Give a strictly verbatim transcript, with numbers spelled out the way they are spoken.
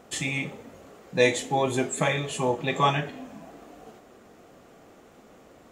see the export zip file, so click on it.